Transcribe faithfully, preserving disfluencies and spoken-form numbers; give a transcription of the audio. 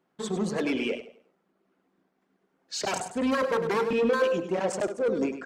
सुरू झालेली आहे. शास्त्रीय पद्धतीने इतिहासाचं लेखन